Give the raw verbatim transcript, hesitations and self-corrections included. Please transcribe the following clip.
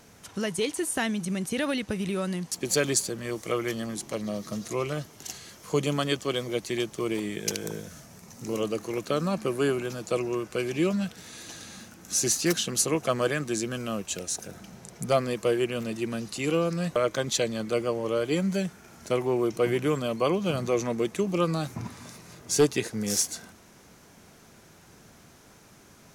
Владельцы сами демонтировали павильоны. Специалистами управления муниципального контроля в ходе мониторинга территории города Курут-Анапы выявлены торговые павильоны с истекшим сроком аренды земельного участка. Данные павильоны демонтированы. По окончании договора аренды торговые павильоны и оборудование должно быть убрано с этих мест.